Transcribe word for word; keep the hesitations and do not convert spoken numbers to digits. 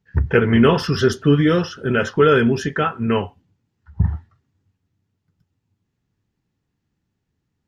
Terminó sus estudios en la Escuela de Música No.